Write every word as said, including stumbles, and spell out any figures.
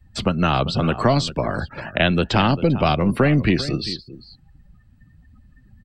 knobs on the crossbar and the top and bottom frame pieces.